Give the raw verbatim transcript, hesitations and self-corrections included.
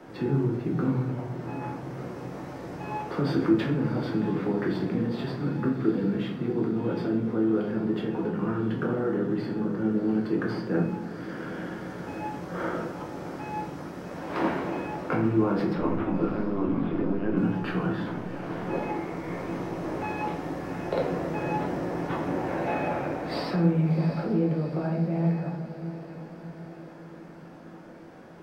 觉得我keep going. Plus, if we turn the house into a fortress again, it's just not good for them. They should be able to go outside and play without having to check with an armed guard every single time they want to take a step. I realize it's awful, but I really don't think that we have enough choice. So you're going to put me into a body bag?